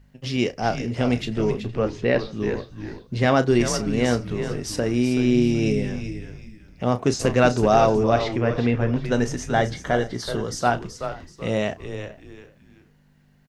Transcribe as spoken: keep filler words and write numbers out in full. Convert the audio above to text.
de, a- realmente do, do processo do, de amadurecimento, isso aí é uma coisa gradual. Eu acho que vai também vai muito da necessidade de cada pessoa, sabe? É,